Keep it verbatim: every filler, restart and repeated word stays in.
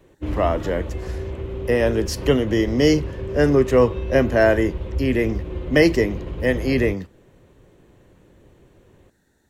project. And it's going to be me and Lucho and Patty eating, making and eating